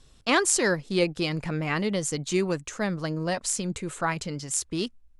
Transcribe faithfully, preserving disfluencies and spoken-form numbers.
"Answer," he again commanded as the Jew with trembling lips seemed too frightened to speak.